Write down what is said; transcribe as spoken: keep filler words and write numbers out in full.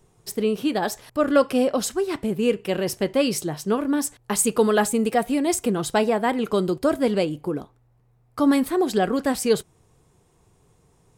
restringidas, por lo que os voy a pedir que respetéis las normas, así como las indicaciones que nos vaya a dar el conductor del vehículo. Comenzamos la ruta si os